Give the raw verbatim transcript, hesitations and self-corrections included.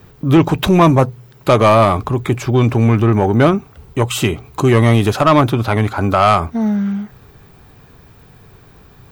늘 고통만 받다가 그렇게 죽은 동물들을 먹으면 역시 그 영향이 이제 사람한테도 당연히 간다. 음.